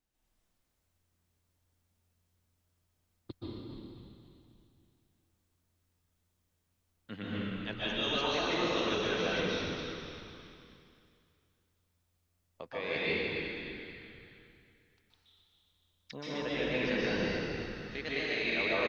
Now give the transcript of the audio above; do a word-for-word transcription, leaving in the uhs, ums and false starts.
Ujú. Los Entonces, nuevos objetivos son prioritarios. ok. Ok, Mm, mira qué qué interesante. interesante. Fíjate Fíjate que que ahorita